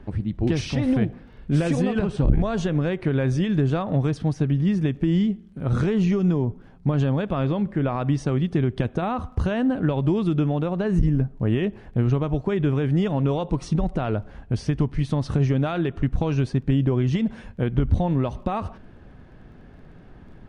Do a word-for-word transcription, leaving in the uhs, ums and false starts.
Philippot, que chez nous, fait l'asile, moi j'aimerais que l'asile, déjà, on responsabilise les pays régionaux. Moi, j'aimerais, par exemple, que l'Arabie Saoudite et le Qatar prennent leur dose de demandeurs d'asile. Vous voyez ? Je ne vois pas pourquoi ils devraient venir en Europe occidentale. C'est aux puissances régionales les plus proches de ces pays d'origine de prendre leur part.